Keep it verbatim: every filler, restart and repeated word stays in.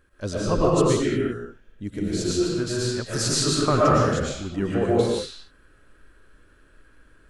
As a public speaker, you can assist this emphasis of contrast with your voice.